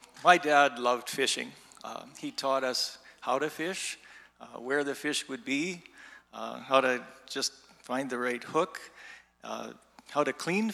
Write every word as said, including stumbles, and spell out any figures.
My dad loved fishing. Uh, he taught us how to fish, uh, where the fish would be, uh, how to just find the right hook, uh, how to clean